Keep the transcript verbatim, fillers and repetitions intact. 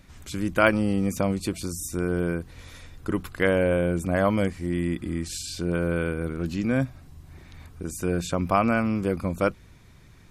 przywitani niesamowicie przez grupkę znajomych i, i rodziny z szampanem, wielką fetą.